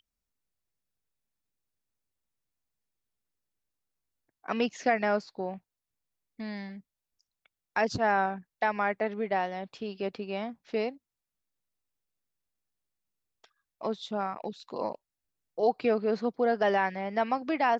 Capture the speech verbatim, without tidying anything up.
अब मिक्स करना है उसको। हम्म। अच्छा, टमाटर भी डालना है, ठीक है ठीक है, फिर? अच्छा उसको। ओके ओके, उसको पूरा गलाना है, नमक भी डाल